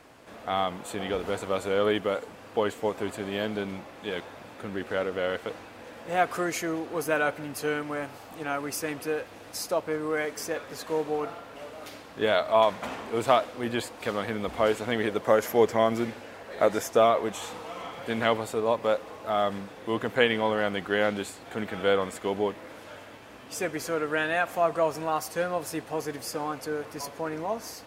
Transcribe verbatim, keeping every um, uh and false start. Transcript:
Um, Sydney got the best of us early, but boys fought through to the end, and yeah, couldn't be proud of our effort. How crucial was that opening term where, you know, we seemed to stop everywhere except the scoreboard? Yeah, um, it was hard. We just kept on hitting the post. I think we hit the post four times in, at the start, which didn't help us a lot, but um, we were competing all around the ground, just couldn't convert on the scoreboard. You said we sort of ran out, five goals in the last term, obviously a positive sign to a disappointing loss.